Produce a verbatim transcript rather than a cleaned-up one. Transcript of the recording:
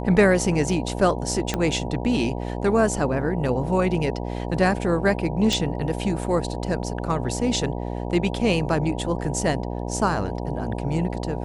Embarrassing as each felt the situation to be, there was, however, no avoiding it, and after a recognition and a few forced attempts at conversation, they became, by mutual consent, silent and uncommunicative.